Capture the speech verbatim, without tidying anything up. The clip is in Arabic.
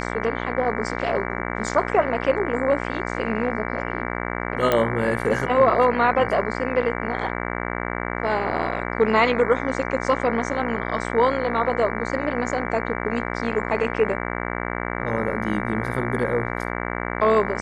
السودان حاجة بسيطة قوي. مش فاكرة المكان اللي هو فيه، في النوبة تقريبا. اه، ما في الاخر هو خالص. اه معبد أبو سمبل اتنقل، فكنا يعني بنروح له سكة سفر مثلا من أسوان لمعبد أبو سمبل مثلا بتاع تلتمية كيلو حاجة كده. اه لا، دي دي مسافة كبيرة قوي. اه بس